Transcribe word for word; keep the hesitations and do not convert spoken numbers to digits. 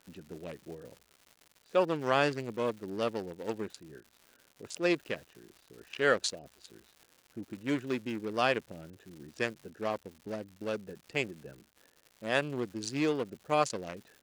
of the white world, seldom rising above the level of overseers, or slave catchers, or sheriff's officers, who could usually be relied upon to resent the drop of black blood that tainted them, and with the zeal of the proselyte